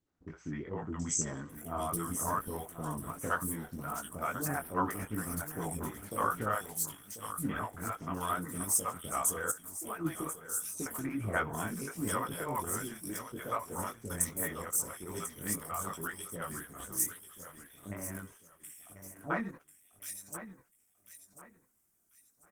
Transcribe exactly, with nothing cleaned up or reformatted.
let's see, over the weekend, uh, there was an article from uh, Tech News done, but that's where we entered in the film movie Star Trek, you know, kind of summarizing the stuff that's out there, slightly sixty headlines, you know, it's all good, you know, it's up front saying, hey, look, like, you'll just think about how great discovery is going to be. And I didn't, I didn't,